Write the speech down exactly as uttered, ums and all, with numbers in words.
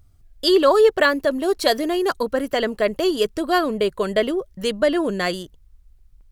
ఈ లోయ ప్రాంతంలో చదునైన ఉపరితలం కంటే ఎత్తుగా ఉండే కొండలు, దిబ్బలు ఉన్నాయి.